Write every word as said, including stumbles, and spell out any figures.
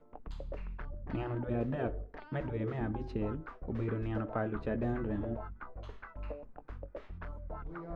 Niano dwe adek me dwe me abichiel obedo niano palo cha dan remo.